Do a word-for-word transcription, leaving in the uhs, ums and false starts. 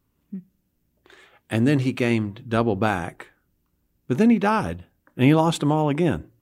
Hmm. And then he gained double back, but then he died, and he lost them all again.